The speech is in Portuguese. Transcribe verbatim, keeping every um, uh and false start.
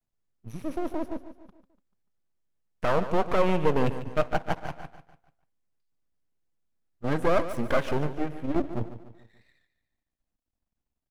Tá um pouco ainda, né? Mas é, se encaixou no perfil, pô.